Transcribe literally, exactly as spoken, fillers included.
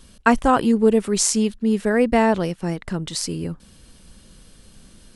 I thought you would have received me very badly if I had come to see you.